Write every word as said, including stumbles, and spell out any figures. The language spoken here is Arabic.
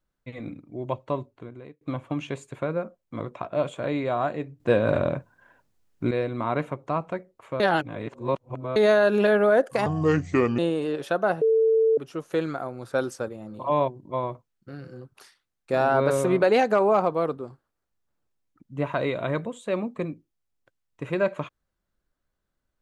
وبطلت، لقيت مفهومش استفادة، ما بتحققش أي عائد آه، للمعرفة بتاعتك. ف يعني يعني خلاص بقى. هي الروايات كانت عندك يعني شبه بتشوف فيلم او مسلسل يعني. اه اه. م- م. ك... بس ودي بيبقى ليها جواها برضو. حقيقة. هي بص، هي ممكن تفيدك في